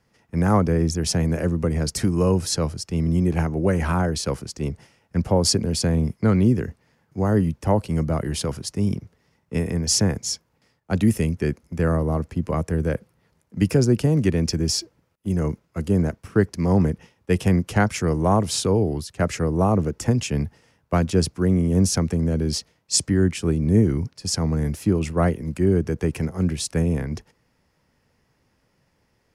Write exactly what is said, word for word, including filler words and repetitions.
And nowadays they're saying that everybody has too low self-esteem and you need to have a way higher self-esteem. And Paul's sitting there saying, no, neither. Why are you talking about your self-esteem in, in a sense? I do think that there are a lot of people out there that, because they can get into this, you know, again, that pricked moment, they can capture a lot of souls, capture a lot of attention by just bringing in something that is spiritually new to someone and feels right and good that they can understand.